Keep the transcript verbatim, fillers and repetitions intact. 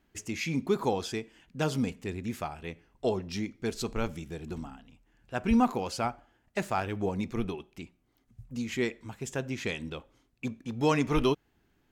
queste cinque cose da smettere di fare oggi per sopravvivere domani. La prima cosa è fare buoni prodotti. Dice, ma che sta dicendo? I, i buoni prodotti